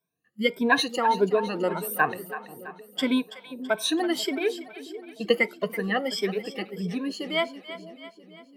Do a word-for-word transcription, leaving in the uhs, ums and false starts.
w jaki nasze ciało wygląda dla nas samych. Czyli patrzymy na siebie i tak jak oceniamy siebie, tak jak widzimy siebie,